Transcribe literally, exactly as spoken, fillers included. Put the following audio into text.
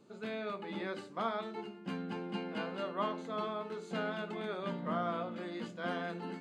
There'll be a smiling, and the rocks on the side will proudly stand.